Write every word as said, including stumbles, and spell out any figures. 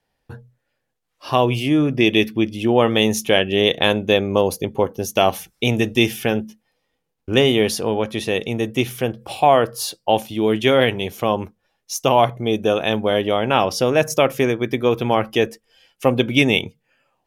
how you did it with your main strategy and the most important stuff in the different layers, or what you say, in the different parts of your journey from start, middle, and where you are now. So let's start, Philip, with the go-to-market from the beginning.